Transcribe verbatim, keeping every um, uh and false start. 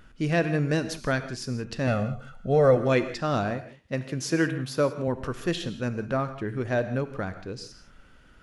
He had an immense practice in the town, wore a white tie, and considered himself more proficient than the doctor, who had no practice.